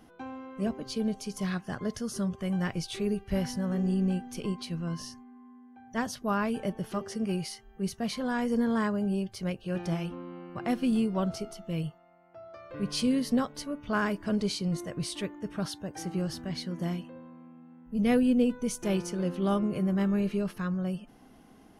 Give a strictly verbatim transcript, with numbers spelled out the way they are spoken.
The opportunity to have that little something that is truly personal and unique to each of us. That's why at the Fox and Goose we specialise in allowing you to make your day whatever you want it to be. We choose not to apply conditions that restrict the prospects of your special day. We know you need this day to live long in the memory of your family,